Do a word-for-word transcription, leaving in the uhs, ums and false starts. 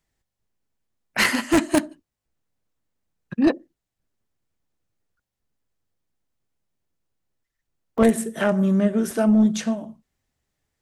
Pues a mí me gusta mucho.